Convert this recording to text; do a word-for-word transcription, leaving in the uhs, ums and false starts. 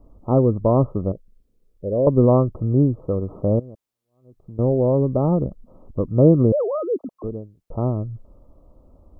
I was boss of it. It all belonged to me, so to say. I wanted to know all about it, but mainly I wanted to put in the time.